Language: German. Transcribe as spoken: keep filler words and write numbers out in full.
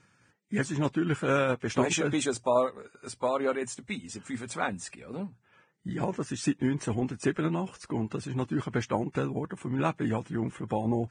Ja, es ist natürlich äh, Bestandteil. Du bist, bist ein, paar, ein paar Jahre jetzt dabei, seit fünfundzwanzig, oder? Ja, das ist seit neunzehnhundertsiebenundachtzig und das ist natürlich ein Bestandteil geworden von meinem Leben. Ich habe die Jungfrau Bahnhof